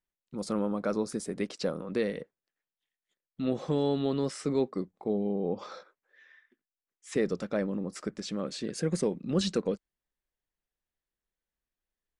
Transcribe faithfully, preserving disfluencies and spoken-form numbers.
もうそのまま画像生成できちゃうので、もうものすごくこう、精度高いものも作ってしまうし、それこそ文字とかを